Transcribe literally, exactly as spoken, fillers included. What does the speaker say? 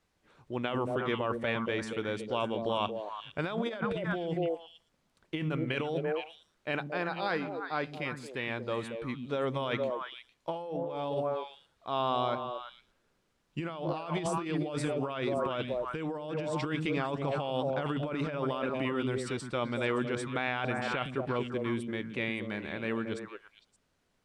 We'll never we'll forgive never our fan base for this, blah, blah, blah. And then we had people in the middle, and and I I can't stand those people that are like, oh, well, uh, you know, obviously it wasn't right, but they were all just drinking alcohol. Everybody had a lot of beer in their system, and they were just mad, and Schefter broke the news mid-game, and, and they were just